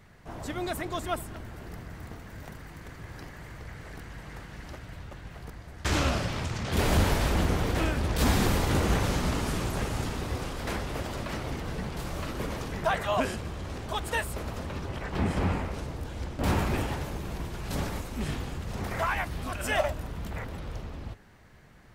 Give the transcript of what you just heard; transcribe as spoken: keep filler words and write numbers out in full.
自分が先行します。隊長、こっちです。早くこっちへ。